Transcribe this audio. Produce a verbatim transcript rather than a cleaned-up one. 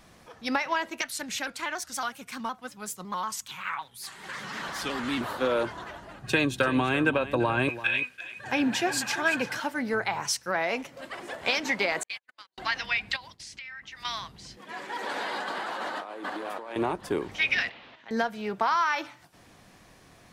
You might want to think up some show titles, because all I could come up with was the Moss Cows. So we've uh, changed our mind about the lying? I am just trying to cover your ass, Greg. And your dad's. By the way, don't stare at your moms. I uh, try not to. Okay, good. I love you. Bye.